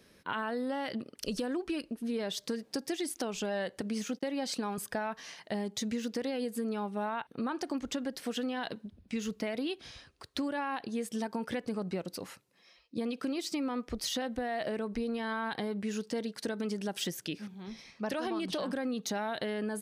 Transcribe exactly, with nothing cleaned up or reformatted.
Ale ja lubię, wiesz, to, to też jest to, że ta biżuteria śląska czy biżuteria jedzeniowa, mam taką potrzebę tworzenia biżuterii, która jest dla konkretnych odbiorców. Ja niekoniecznie mam potrzebę robienia biżuterii, która będzie dla wszystkich. Mhm. Trochę mądrze. Mnie to ogranicza na